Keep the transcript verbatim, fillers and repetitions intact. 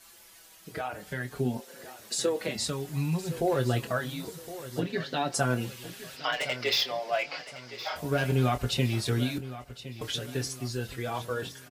Got it. Very cool. So, okay, so moving forward, like, are you, what are your thoughts on, on additional, like, revenue opportunities? Or you, like this, these are the three offers.